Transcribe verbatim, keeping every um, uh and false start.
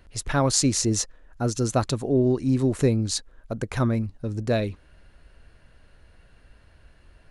his power ceases, as does that of all evil things, at the coming of the day.